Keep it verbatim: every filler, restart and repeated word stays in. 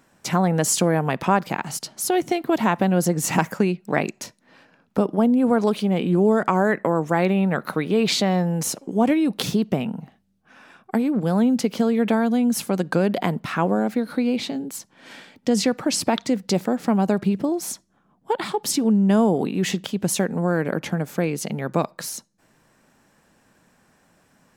telling this story on my podcast. So I think what happened was exactly right. But when you were looking at your art or writing or creations, what are you keeping? Are you willing to kill your darlings for the good and power of your creations? Does your perspective differ from other people's? What helps you know you should keep a certain word or turn of phrase in your books?